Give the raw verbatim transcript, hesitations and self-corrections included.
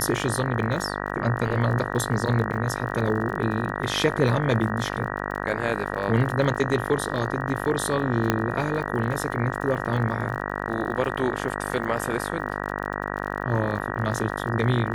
تسيئش الظن بالناس، تبقى انت دايما عندك حسن ظن بالناس حتى لو ال- الشكل العام ما بيديش كده، كان هادف اه وان انت دايما تدي الفرصه اه تدي فرصه لاهلك ولناسك ان انت تقدر تتعامل معاهم. و- وبرضه شفت فيلم عسل اسود. اه فيلم عسل اسود جميل